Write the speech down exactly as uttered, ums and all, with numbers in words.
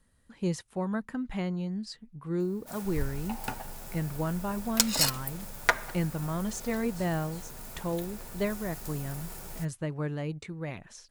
His former companions grew aweary, and one by one died, and the monastery bells tolled their requiem as they were laid to rest.